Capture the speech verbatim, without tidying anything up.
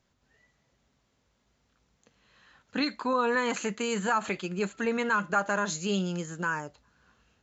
прикольно если ты из африки где в племенах дата рождения не знают